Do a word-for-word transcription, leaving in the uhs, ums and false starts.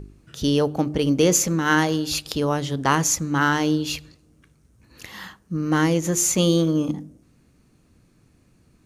que eu compreendesse mais, que eu ajudasse mais. Mas, assim,